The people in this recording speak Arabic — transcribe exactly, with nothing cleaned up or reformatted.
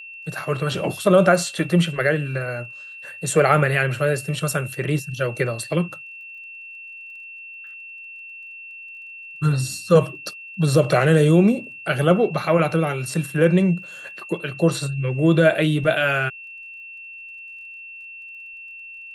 بتحاول تمشّي خصوصًا لو أنت عايز ت تمشي في مجال ال سوق العمل يعني مش عايز تمشي مثلًا في الresearch أو كده واصلة لك؟ بالضبط، بالضبط، يعني أنا يومي أغلبه باحاول أعتمد على الself learning الك الcourses الموجودة أي بقى